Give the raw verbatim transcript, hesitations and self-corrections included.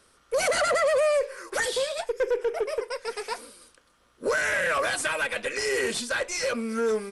Well, that sounds like a delicious idea.